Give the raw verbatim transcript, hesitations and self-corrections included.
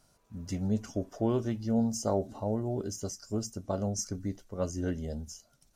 Die Metropolregion São Paulo ist das größte Ballungsgebiet Brasiliens.